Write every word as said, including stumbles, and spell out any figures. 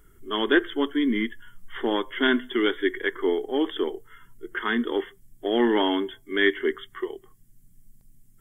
Now that's what we need for transthoracic echo also, a kind of all-round matrix probe.